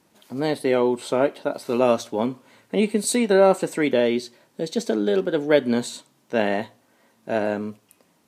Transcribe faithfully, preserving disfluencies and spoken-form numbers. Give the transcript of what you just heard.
And there's the old site, that's the last one. And you can see that after three days there's just a little bit of redness there. Um,